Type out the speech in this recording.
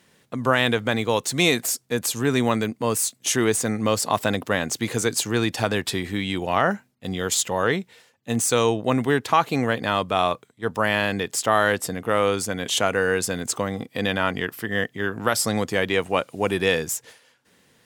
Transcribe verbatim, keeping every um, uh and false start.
brand of Benny Gold, to me, it's it's really one of the most truest and most authentic brands because it's really tethered to who you are and your story. And so when we're talking right now about your brand, it starts and it grows and it shudders and it's going in and out and you're figuring, you're wrestling with the idea of what, what it is.